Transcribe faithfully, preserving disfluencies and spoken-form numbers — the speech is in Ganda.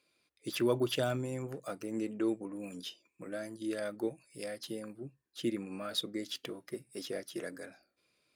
Ekiwagu ky'amenvu agengedde obulungi mu langi yaago eya kyenvu kiri mu maaso g'ekitooke ekya kiragala.